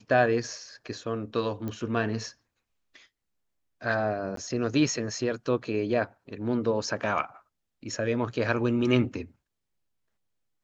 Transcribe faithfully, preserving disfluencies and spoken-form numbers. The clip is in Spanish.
que son todos musulmanes, uh, si nos dicen, ¿cierto?, que ya el mundo se acaba y sabemos que es algo inminente.